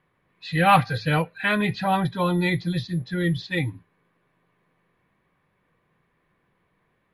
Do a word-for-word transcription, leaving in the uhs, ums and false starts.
She asked herself, how many times do I need to listen to him sing?